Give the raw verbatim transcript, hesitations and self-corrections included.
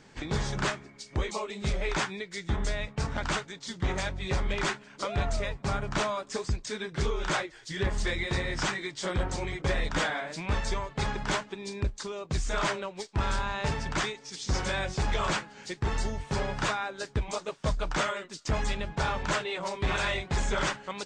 You should love it way more than you hate it, nigga. You mad? I thought that you be happy I made it. I'm that cat by the bar, toasting to the good life. You that faggot ass nigga tryna pull me back, guys. My junk get the bumpin' in the club, it's on. I'm with my eyes, your bitch, if she smash, she gone. Hit the roof on fire, let the motherfucker burn. The talking about money, homie, I ain't concerned. I'm a